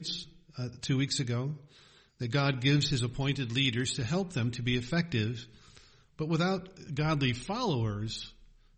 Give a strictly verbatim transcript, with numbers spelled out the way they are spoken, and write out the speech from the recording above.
uh, two weeks ago, that God gives his appointed leaders to help them to be effective, but without godly followers,